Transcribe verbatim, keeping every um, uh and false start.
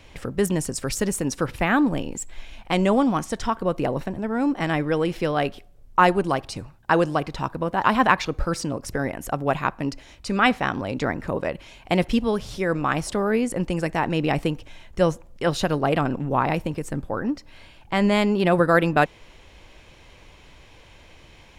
for businesses, for citizens, for families. And no one wants to talk about the elephant in the room. And I really feel like I would like to. I would like to talk about that. I have actual personal experience of what happened to my family during COVID. And if people hear my stories and things like that, maybe I think they'll it'll shed a light on why I think it's important. And then, you know, regarding budget,